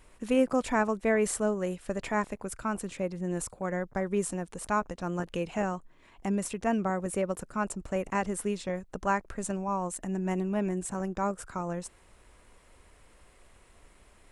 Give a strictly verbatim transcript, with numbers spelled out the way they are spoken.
The vehicle traveled very slowly, for the traffic was concentrated in this quarter by reason of the stoppage on Ludgate Hill, and Mister Dunbar was able to contemplate at his leisure the black prison walls and the men and women selling dogs' collars.